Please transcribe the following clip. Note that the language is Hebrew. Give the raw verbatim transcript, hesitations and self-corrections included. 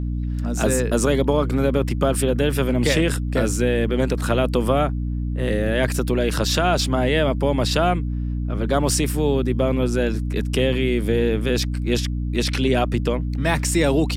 אז, אז, אז רגע, בואו רק נדבר טיפה על פילדלפיה ונמשיך. כן, כן. אז uh, באמת התחלה טובה, uh, היה קצת אולי חשש, מה יהיה, מה פה, מה שם, אבל גם הוסיפו, דיברנו על זה, את קרי, ו- ויש יש, יש קליעה פתאום. מקסי הרוקי.